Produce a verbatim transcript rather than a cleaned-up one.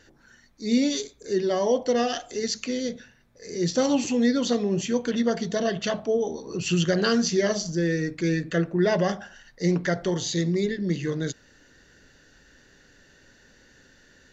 Y la otra es que Estados Unidos anunció que le iba a quitar al Chapo sus ganancias de, que calculaba en catorce mil millones.